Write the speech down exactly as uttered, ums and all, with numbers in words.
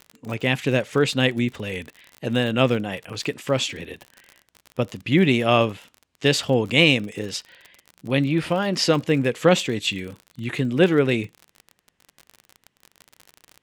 like after that first night we played, and then another night, I was getting frustrated. But the beauty of this whole game is when you find something that frustrates you, you can literally